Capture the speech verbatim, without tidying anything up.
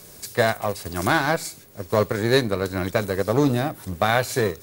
que el senyor Mas, actual president de la Generalitat de Catalunya, va ser